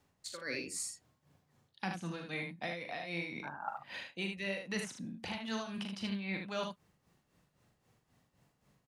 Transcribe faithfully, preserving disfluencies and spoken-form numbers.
stories. Absolutely. I, I uh, the, this pendulum continue will